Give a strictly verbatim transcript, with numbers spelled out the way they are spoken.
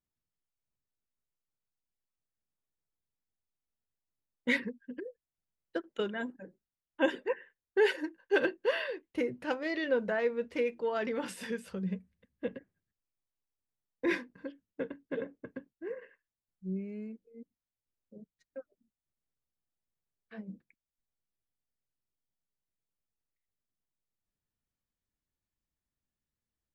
ちょっとなんかて食べるのだいぶ抵抗あります？それ。へえ。面白い。はい。